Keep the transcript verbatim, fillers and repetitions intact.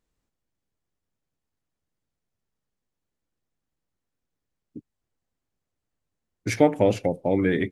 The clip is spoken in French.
Je comprends, je comprends, mais